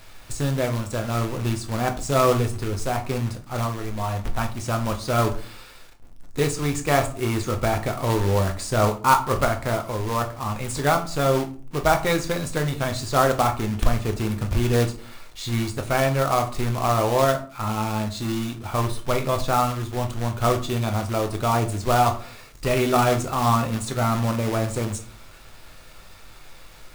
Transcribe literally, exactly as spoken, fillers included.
Listened, everyone's downloaded at least one episode, listen to a second, I don't really mind, but thank you so much. So this week's guest is Rebecca O'Rourke, so at Rebecca O'Rourke on Instagram. So Rebecca's fitness journey, kind of, she started back in twenty fifteen, competed. She's the founder of Team R O R, and she hosts weight loss challenges, one-to-one coaching, and has loads of guides as well. Daily lives on Instagram, Monday, Wednesdays,